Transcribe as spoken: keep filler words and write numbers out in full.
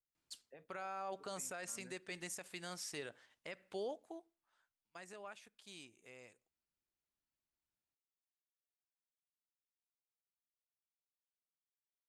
É para Tô alcançar essa pensando, né? independência financeira. É pouco, mas eu acho que é,